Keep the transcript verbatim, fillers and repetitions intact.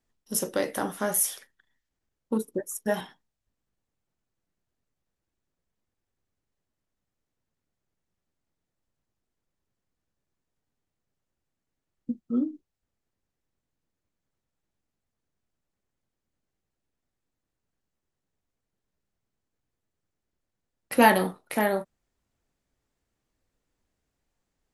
No se puede tan fácil. Usted está. Ujú. Claro, claro.